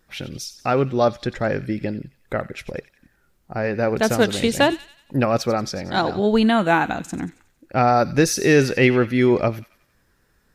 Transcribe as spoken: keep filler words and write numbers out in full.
options. I would love to try a vegan garbage plate. I that would. That's what amazing. She said? No, that's what I'm saying right oh, now. Oh, well, we know that, Alexander. Uh, this is a review of